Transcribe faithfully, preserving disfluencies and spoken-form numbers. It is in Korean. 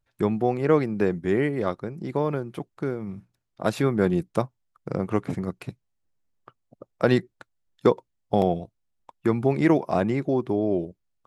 연봉 일억인데 매일 야근? 이거는 조금 아쉬운 면이 있다. 난 그렇게 생각해. 아니, 여, 어, 연봉 일억 아니고도